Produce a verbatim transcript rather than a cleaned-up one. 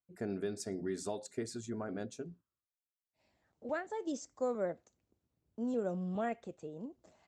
convincing results cases you might mention? Once I discovered neuromarketing,